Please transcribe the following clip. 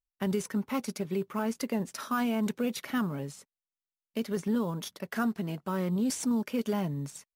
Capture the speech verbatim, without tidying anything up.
and is competitively priced against high-end bridge cameras. It was launched accompanied by a new small kit lens,